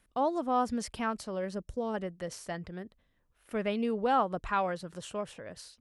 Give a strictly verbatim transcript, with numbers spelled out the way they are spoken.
All of Ozma's counselors applauded this sentiment, for they knew well the powers of the sorceress.